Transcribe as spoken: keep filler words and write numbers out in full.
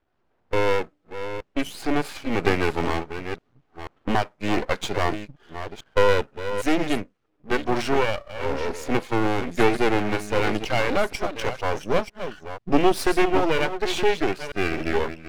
Ee, üst sınıf mı denir buna? Maddi açıdan ee, zengin ve burjuva e, sınıfını gözler önüne seren hikayeler çokça fazla. Bunun sebebi olarak da şey gösteriliyor.